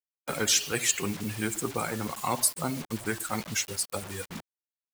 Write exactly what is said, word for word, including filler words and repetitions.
als Sprechstundenhilfe bei einem Arzt an und will Krankenschwester werden.